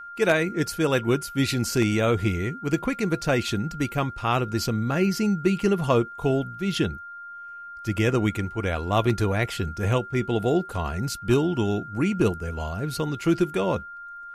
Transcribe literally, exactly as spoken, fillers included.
G'day, it's Phil Edwards, Vision C E O here, with a quick invitation to become part of this amazing beacon of hope called Vision. Together we can put our love into action to help people of all kinds build or rebuild their lives on the truth of God.